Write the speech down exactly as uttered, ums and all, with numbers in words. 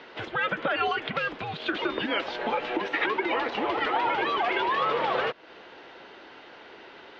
I don't like giving a boost or something. Yes, what?